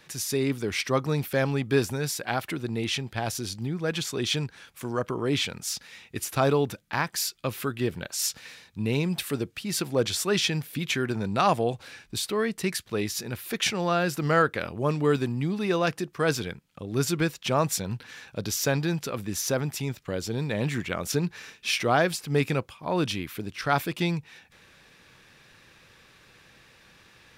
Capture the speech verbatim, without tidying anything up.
to save their struggling family business after the nation passes new legislation for reparations. It's titled Acts of Forgiveness. Named for the piece of legislation featured in the novel, the story takes place in a fictionalized America, one where the newly elected president, Elizabeth Johnson, a descendant of the seventeenth president, Andrew Johnson, strives to make an apology for the trafficking